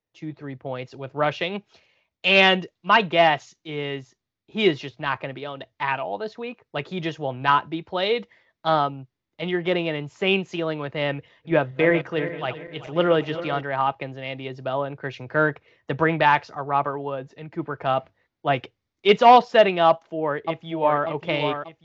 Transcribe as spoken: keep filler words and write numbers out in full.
two, three points with rushing. And my guess is he is just not going to be owned at all this week. Like, he just will not be played. Um, and you're getting an insane ceiling with him. You have very clear, like, it's literally just DeAndre Hopkins and Andy Isabella and Christian Kirk. The bringbacks are Robert Woods and Cooper Kupp. Like, it's all setting up for if you are okay.